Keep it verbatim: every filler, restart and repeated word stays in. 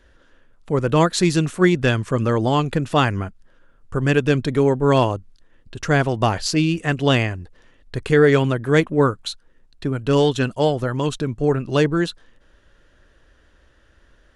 For the dark season freed them from their long confinement, permitted them to go abroad, to travel by sea and land, to carry on their great works, to indulge in all their most important labors,